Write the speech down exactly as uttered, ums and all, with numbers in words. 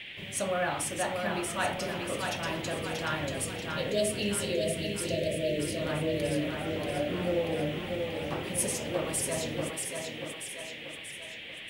somewhere else, so that can be quite difficult to try and juggle diaries. It was easier as easier as ways to have really more consistent with my schedule.